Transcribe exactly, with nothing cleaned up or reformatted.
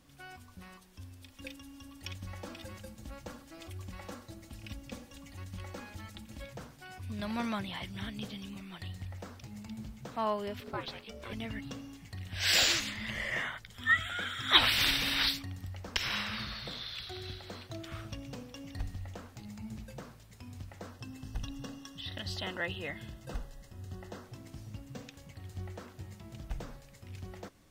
No more money. I do not need any more money. Oh, of course. I, didn't, I never... Just gonna stand right here.